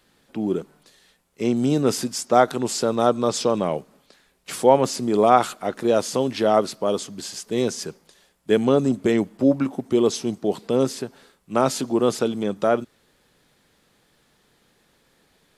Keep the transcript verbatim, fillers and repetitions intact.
Em Minas se destaca no cenário nacional. De forma similar, a criação de aves para subsistência demanda empenho público pela sua importância na segurança alimentar